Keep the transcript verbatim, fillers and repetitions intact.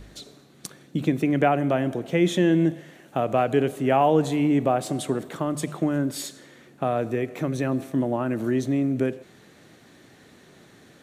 You can think about him by implication, uh, by a bit of theology, by some sort of consequence uh, that comes down from a line of reasoning. But